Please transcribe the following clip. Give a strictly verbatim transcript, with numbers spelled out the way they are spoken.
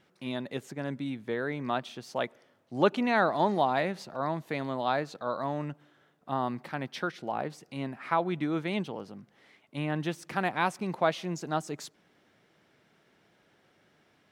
And it's going to be very much just like looking at our own lives, our own family lives, our own um, kind of church lives, and how we do evangelism. And just kind of asking questions and us explaining